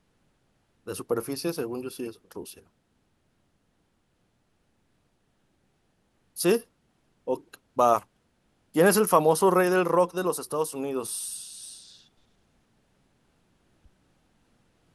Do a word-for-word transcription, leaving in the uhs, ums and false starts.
De superficie, según yo, sí es Rusia. ¿Sí? O- va. ¿Quién es el famoso rey del rock de los Estados Unidos?